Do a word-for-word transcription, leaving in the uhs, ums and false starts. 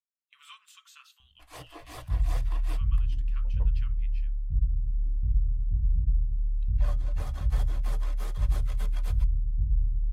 He was unsuccessful on all occasions, but never managed to capture the championship.